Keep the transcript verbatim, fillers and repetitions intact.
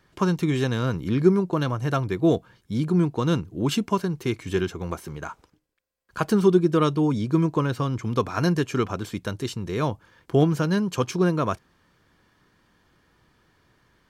퍼센트 규제는 일 금융권에만 해당되고 이 금융권은 오십 퍼센트의 규제를 적용받습니다. 같은 소득이더라도 이 금융권에선 좀 더 많은 대출을 받을 수 있다는 뜻인데요. 보험사는 저축은행과 맞